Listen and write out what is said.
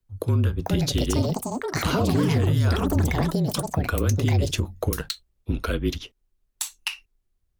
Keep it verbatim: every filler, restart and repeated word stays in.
Kunda bitekere nkaba ntiine kyokukora nkabirya.